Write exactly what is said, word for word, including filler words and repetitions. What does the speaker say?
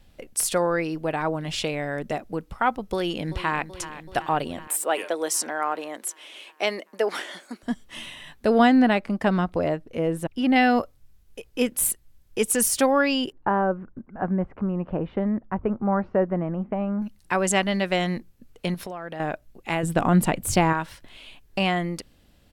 story would I want to share that would probably impact the audience, like yeah. the listener audience? And the the one that I can come up with is, you know, it's it's a story of of miscommunication, I think, more so than anything. I was at an event in Florida as the on-site staff, and